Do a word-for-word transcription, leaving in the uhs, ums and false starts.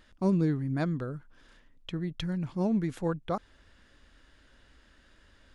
Only remember to return home before dark.